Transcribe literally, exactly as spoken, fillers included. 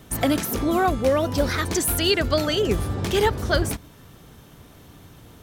and explore a world you'll have to see to believe. Get up close